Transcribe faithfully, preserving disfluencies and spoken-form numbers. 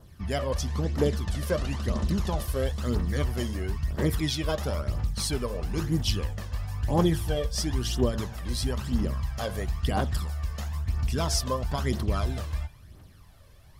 Garantie complète du fabricant. Tout en fait un merveilleux réfrigérateur selon le budget. En effet, c'est le choix de plusieurs clients avec quatre classements par étoile,